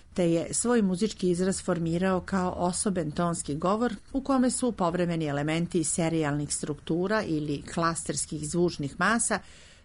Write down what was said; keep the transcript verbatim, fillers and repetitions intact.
te je svoj muzički izraz formirao kao osoben tonski govor u kome su povremeni elementi serijalnih struktura ili klasterskih zvučnih masa